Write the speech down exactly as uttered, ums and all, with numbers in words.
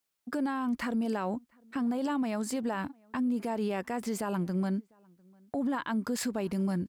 गोनांथार मेलाव थांनाय लामायाव जेब्ला आंनि गारिया गाज्रि जालांदोंमोन, अब्ला आं गोसो बायदोंमोन।